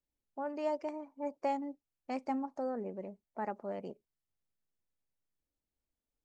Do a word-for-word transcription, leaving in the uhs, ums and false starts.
Un día que estén, estemos todos libres para poder ir.